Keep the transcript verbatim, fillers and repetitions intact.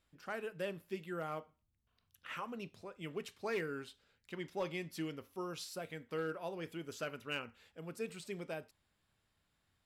try to then figure out how many, play, you know, which players can we plug into in the first, second, third, all the way through the seventh round. And what's interesting with that